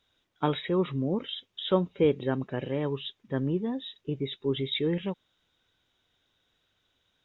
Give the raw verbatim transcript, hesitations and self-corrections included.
Els seus murs són fets amb carreus de mides i disposició irregular.